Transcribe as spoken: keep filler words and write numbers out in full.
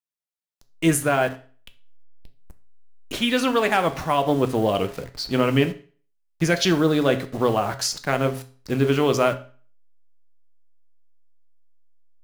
is that he doesn't really have a problem with a lot of things. You know what I mean? He's actually a really like relaxed kind of individual. Is that